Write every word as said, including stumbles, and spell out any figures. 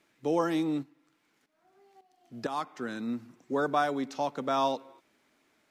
boring doctrine whereby we talk about